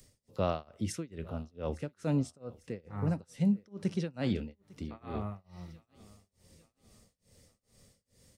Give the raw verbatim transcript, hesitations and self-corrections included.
とか急いでる感じがお客さんに伝わって、これなんか戦闘的じゃないよねっていう